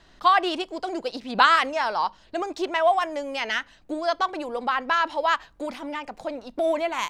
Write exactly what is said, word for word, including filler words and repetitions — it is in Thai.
ข้อดีที่กูต้องอยู่กับอีผีบ้าเนี่ยเหรอแล้วมึงคิดไหมว่าวันนึงเนี่ยนะกูจะต้องไปอยู่โรงพยาบาลบ้าเพราะว่ากูทำงานกับคนอย่างอีปูเนี่ยแหละ